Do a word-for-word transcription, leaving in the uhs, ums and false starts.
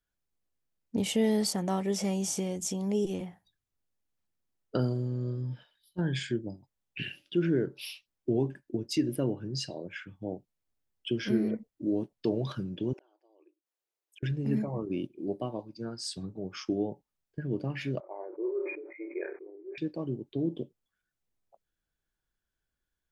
你是想到之前一些经历。嗯，算是吧。就是我我记得在我很小的时候，就是嗯我懂很多大道理，就是那些嗯道理，我爸爸会经常喜欢跟我说，但是我当时的耳朵又是听不进眼，我觉得这些道理我都懂。